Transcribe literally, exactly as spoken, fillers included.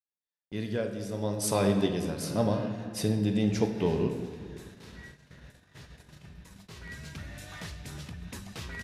Yeri geldiği zaman sahilde gezersin ama senin dediğin çok doğru.